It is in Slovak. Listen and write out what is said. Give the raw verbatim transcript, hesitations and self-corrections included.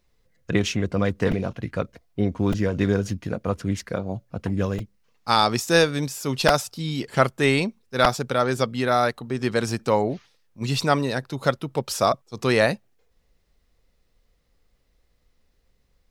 riešime tam aj témy napríklad inklúzia, diverzity na pracoviskách a tak ďalej. A vy jste vím, součástí charty, která se právě zabírá jakoby diverzitou. Můžeš nám nějak tu chartu popsat? Co to je?